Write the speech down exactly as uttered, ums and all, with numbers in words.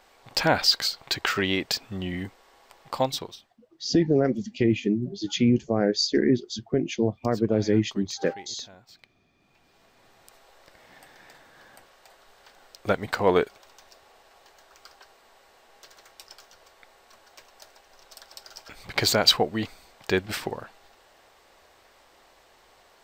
tasks to create new consoles. Signal amplification is achieved via a series of sequential hybridization so steps. Let me call it because that's what we did before.